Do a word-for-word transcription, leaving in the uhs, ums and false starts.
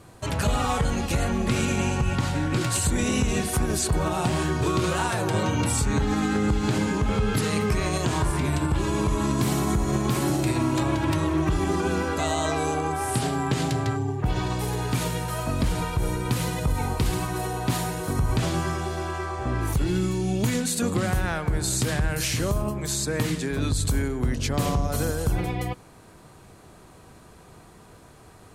Cotton candy looks sweet for the squad, but I want to take care of you. Get on the colorful. Through Instagram we send short messages to each other.